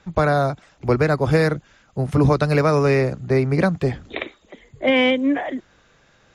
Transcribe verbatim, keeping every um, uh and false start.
para volver a acoger un flujo tan elevado de, de inmigrantes? Eh, no,